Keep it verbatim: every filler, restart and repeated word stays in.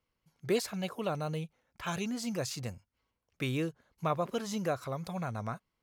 बे सान्नायखौ लानानै थारैनो जिंगा सिदों। बेयो माबाफोर जिंगा खालामथावना नामा?